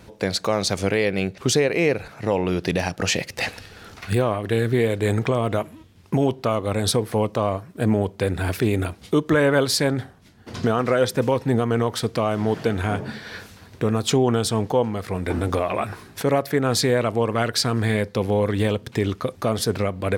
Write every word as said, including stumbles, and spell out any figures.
Cancerförening. Hur ser er roll ut i det här projektet? Ja, det är vi är den glada mottagaren som får ta emot den här fina upplevelsen med andra österbottningar, men också ta emot den här donationen som kommer från den här galan. För att finansiera vår verksamhet och vår hjälp till cancerdrabbade